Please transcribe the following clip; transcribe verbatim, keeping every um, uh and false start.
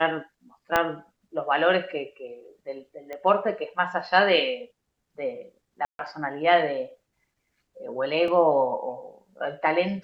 mostrar los valores que, que del, del deporte, que es más allá de, de la personalidad de, de, o el ego o, o el talento